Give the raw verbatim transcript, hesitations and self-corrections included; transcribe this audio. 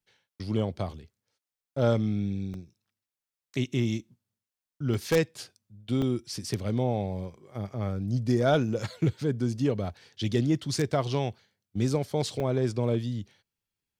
Je voulais en parler. Euh, et, et le fait de... C'est, c'est vraiment un, un idéal, le fait de se dire, bah, j'ai gagné tout cet argent, mes enfants seront à l'aise dans la vie,